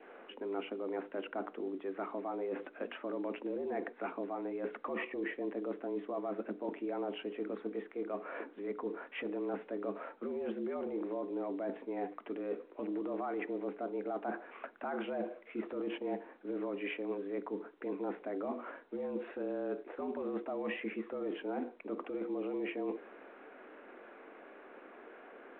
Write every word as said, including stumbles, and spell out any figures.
naszego miasteczka, tu, gdzie zachowany jest czworoboczny rynek, zachowany jest kościół świętego Stanisława z epoki Jana trzeciego Sobieskiego z wieku siedemnastego. Również zbiornik wodny obecnie, który odbudowaliśmy w ostatnich latach, także historycznie wywodzi się z wieku piętnastego, więc e, są pozostałości historyczne, do których możemy się